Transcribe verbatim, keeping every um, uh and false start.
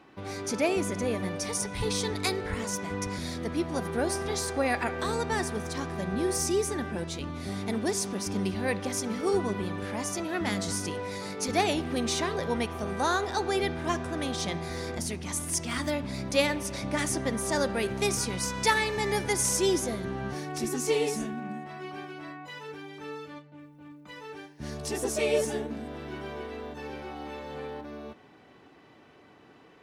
Today is a day of anticipation and prospect. The people of Grosvenor Square are all abuzz with talk of a new season approaching, and whispers can be heard guessing who will be impressing Her Majesty. Today, Queen Charlotte will make the long-awaited proclamation as her guests gather, dance, gossip, and celebrate this year's Diamond of the Season. 'Tis the season. 'Tis the season.